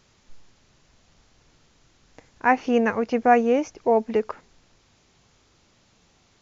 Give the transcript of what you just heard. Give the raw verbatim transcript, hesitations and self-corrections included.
афина у тебя есть облик